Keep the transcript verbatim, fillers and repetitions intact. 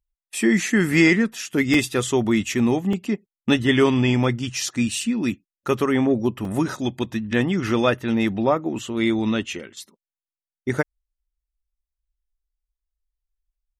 все еще верят, что есть особые чиновники, наделенные магической силой, которые могут выхлопотать для них желательные блага у своего начальства.